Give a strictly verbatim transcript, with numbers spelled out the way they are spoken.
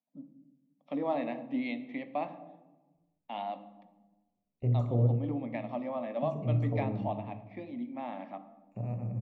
เขาเรียกว่าอะไรนะ ดี encrypt ปะอ่าอ่าผมผม encode ไม่รู้เหมือนกันเขาเรียกว่าอะไรแต่ว่าน่าจะ มันเป็นการถ encode อดรหัสเครื่อง Enigma ครับ